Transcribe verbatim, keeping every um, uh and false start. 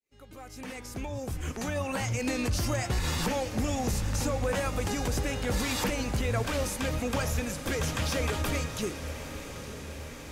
About your next move, real Latin in the trap, won't lose. So whatever you was thinking, rethink it. I Will Smith and West in this bitch, Jada Pinkett.